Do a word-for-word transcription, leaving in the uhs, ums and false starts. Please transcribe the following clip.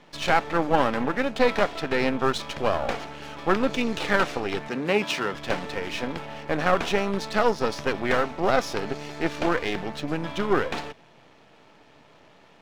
chapter one, and we're going to take up today in verse twelve. We're looking carefully at the nature of temptation and how James tells us that we are blessed if we're able to endure it.